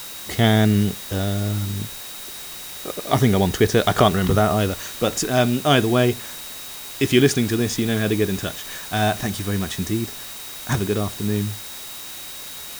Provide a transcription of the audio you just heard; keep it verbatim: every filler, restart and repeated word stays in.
can... Um, I think I'm on Twitter. I can't remember that either. But um, either way, if you're listening to this, you know how to get in touch. Uh, thank you very much indeed. Have a good afternoon.